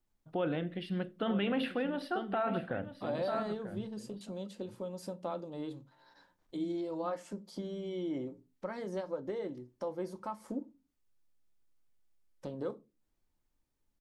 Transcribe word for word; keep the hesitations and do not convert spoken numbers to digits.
polêmica também, mas foi inocentado, cara. É, eu vi recentemente que ele foi inocentado mesmo. E eu acho que para reserva dele, talvez o Cafu, entendeu?